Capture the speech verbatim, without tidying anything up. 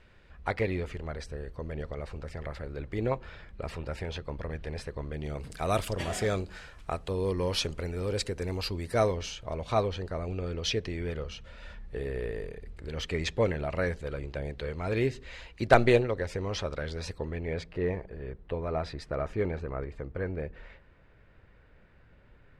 ha querido firmar este convenio con la Fundación Rafael del Pino. La Fundación se compromete en este convenio a dar formación a todos los emprendedores que tenemos ubicados, alojados en cada uno de los siete viveros eh, de los que dispone la red del Ayuntamiento de Madrid, y también lo que hacemos a través de ese convenio es que eh, todas las instalaciones de Madrid Emprende